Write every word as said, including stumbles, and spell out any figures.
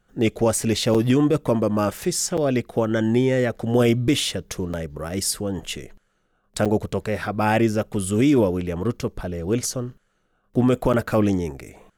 ni kuwasilisha ujumbe kwamba maafisa walikuwa na nia ya kumwaibisha tu naibu rais wa nchi. Tangu kutokea habari za kuzuiwa William Ruto pale Wilson, kumekuwa na kauli nyingi.